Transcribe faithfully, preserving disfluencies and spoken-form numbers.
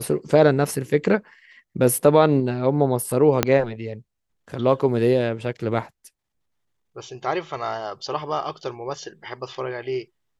فعلا نفس الفكرة، بس طبعا هم مصروها جامد يعني، خلوها كوميدية بشكل بحت. بس انت عارف انا بصراحه بقى اكتر ممثل بحب اتفرج عليه